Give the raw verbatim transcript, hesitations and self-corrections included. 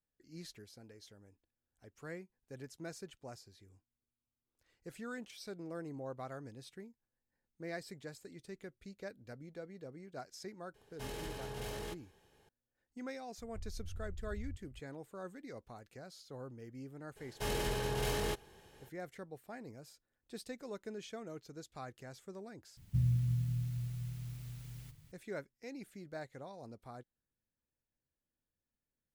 Easter Sunday sermon. I pray that its message blesses you. If you're interested in learning more about our ministry, may I suggest that you take a peek at w w w dot s t mark ministry dot org. You may also want to subscribe to our YouTube channel for our video podcasts, or maybe even our Facebook page. If you have trouble finding us, just take a look in the show notes of this podcast for the links. If you have any feedback at all on the podcast,